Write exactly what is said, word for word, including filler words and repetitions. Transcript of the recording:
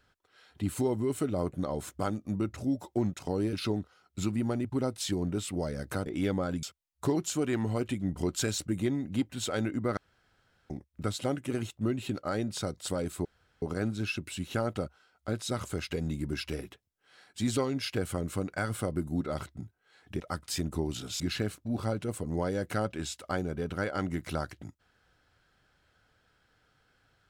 Die Vorwürfe lauten auf Bandenbetrug, Untreuäschung sowie Manipulation des Wirecard-Ehemaligs. Kurz vor dem heutigen Prozessbeginn gibt es eine Überraschung. Das Landgericht München eins hat zwei forensische Psychiater als Sachverständige bestellt. Sie sollen Stefan von Erfa begutachten. Der Aktienkurses Geschäftsbuchhalter von Wirecard ist einer der drei Angeklagten.